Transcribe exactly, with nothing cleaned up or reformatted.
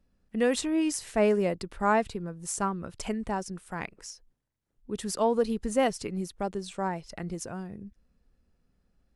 A notary's failure deprived him of the sum of ten thousand francs, which was all that he possessed in his brother's right and his own.